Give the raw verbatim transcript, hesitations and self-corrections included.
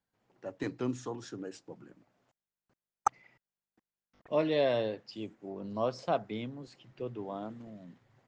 está tentando solucionar esse problema? Olha, tipo, nós sabemos que todo ano